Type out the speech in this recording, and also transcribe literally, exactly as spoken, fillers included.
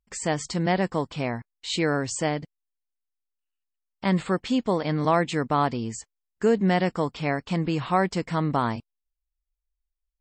access to medical care, Shearer said. And for people in larger bodies, good medical care can be hard to come by.